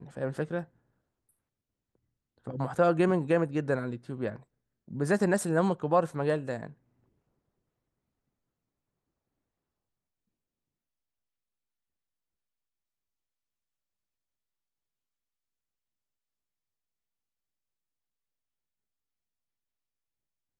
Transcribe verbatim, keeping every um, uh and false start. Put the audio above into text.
فاهم الفكره؟ فمحتوى جيمنج جامد جدا على اليوتيوب يعني، بالذات الناس اللي هم كبار في المجال ده يعني.